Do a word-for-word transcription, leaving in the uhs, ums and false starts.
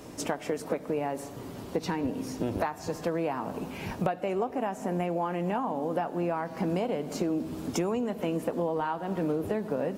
structure as quickly as the Chinese. Mm-hmm. That's just a reality. But they look at us and they want to know that we are committed to doing the things that will allow them to move their goods